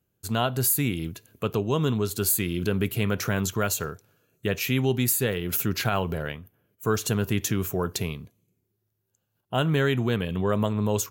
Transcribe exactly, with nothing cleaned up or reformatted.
was not deceived, but the woman was deceived and became a transgressor, yet she will be saved through childbearing. First Timothy two fourteen. Unmarried women were among the most